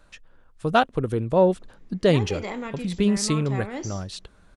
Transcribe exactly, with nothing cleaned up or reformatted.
for that would have involved the danger of his being seen and recognised.